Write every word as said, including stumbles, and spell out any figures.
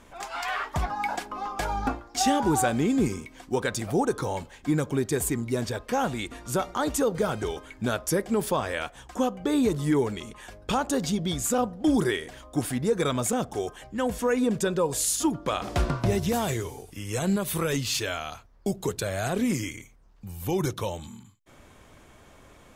Chabu za nini? Wakati Vodacom inakuletea simu janja kali za Itel Gado na Tecnofire kwa bei ya jioni. Pata G B za bure kufidia gharama zako na ufurahie mtandao super. Yajayo yanafurahisha. Uko tayari? Vodacom.